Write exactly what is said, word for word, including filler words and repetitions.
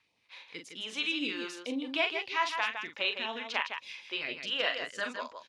It's easy to use, and you get your cash back through PayPal or check. The idea is simple.